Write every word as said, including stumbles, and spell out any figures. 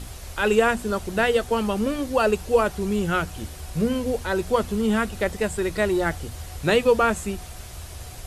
aliasi na kudai ya kwamba Mungu alikuwa atumii haki. Mungu alikuwa atumii haki katika serikali yake. Na hivyo basi